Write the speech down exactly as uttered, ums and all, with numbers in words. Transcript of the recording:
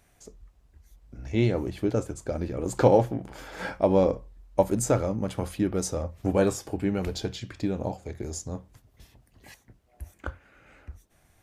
Nee, aber ich will das jetzt gar nicht alles kaufen. Aber auf Instagram manchmal viel besser. Wobei das Problem ja mit ChatGPT dann auch weg ist, ne?